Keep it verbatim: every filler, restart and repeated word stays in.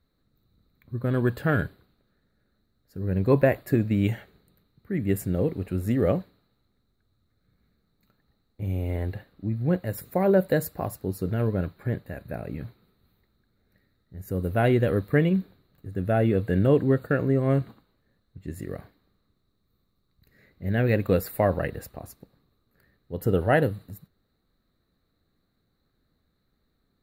we're going to return. So we're going to go back to the previous node, which was zero. And we went as far left as possible. So now we're going to print that value. And so the value that we're printing is the value of the node we're currently on, which is zero. And now we got to go as far right as possible. Well, to the right of